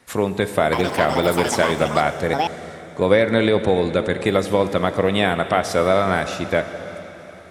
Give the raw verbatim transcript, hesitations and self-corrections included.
Fronte e fare del campo è l'avversario da battere. Governo e Leopolda, perché la svolta macroniana passa dalla nascita